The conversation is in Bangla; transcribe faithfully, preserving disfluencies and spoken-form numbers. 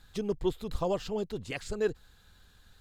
জন্য প্রস্তুত হওয়ার সময় তো জ্যাকসনের